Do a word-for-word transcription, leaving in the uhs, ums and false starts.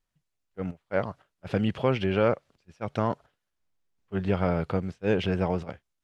Tu vois, mon frère, ma famille proche déjà, c'est certain, faut le dire euh, comme c'est, je les arroserai.